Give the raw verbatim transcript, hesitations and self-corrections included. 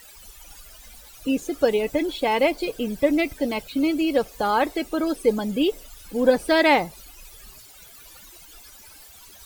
इस पर्यटन शैह्रै च इंटरनैट्ट कनैक्शनें दी रफ्तार ते भरोसेमंदी पुरअसर ऐ।